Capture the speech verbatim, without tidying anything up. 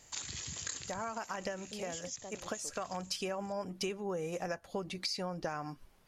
Darra Adam Khel est presque entièrement dévoué à la production d'armes.